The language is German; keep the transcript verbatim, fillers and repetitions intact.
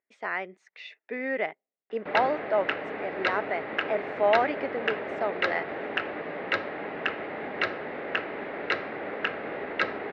sein zu spüren, im Alltag zu erleben, Erfahrungen damit zu sammeln.